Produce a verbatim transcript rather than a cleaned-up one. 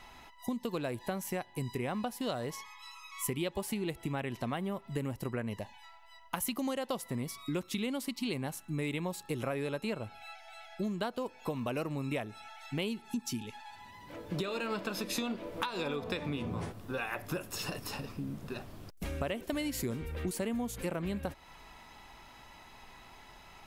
Junto con la distancia entre ambas ciudades, sería posible estimar el tamaño de nuestro planeta. Así como Eratosthenes, los chilenos y chilenas mediremos el radio de la Tierra. Un dato con valor mundial, made in Chile. Y ahora nuestra sección, hágalo usted mismo. Para esta medición usaremos herramientas